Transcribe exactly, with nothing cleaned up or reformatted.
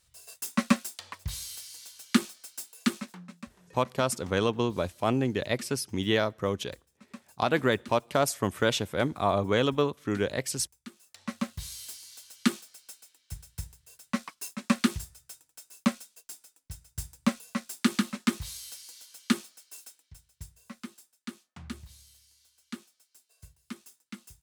Podcast available by funding the Access Media project. Other great podcasts from Fresh F M are available through the Access